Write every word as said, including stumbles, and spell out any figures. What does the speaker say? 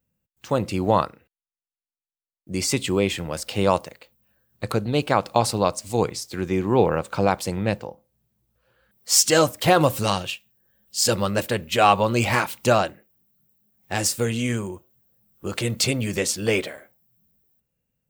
twenty-one. The situation was chaotic. I could make out Ocelot's voice through the roar of collapsing metal. Stealth camouflage! Someone left a job only half done. As for you, we'll continue this later.